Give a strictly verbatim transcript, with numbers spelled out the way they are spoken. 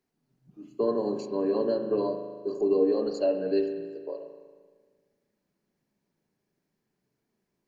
دوستان و آشنایانم را به خدایان سرنوشت می‌سپارم.